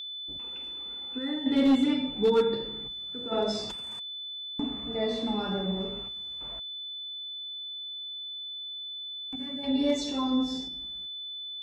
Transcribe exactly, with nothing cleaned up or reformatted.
Well, there is a boat to cross. There's no other boat. There may be a stones.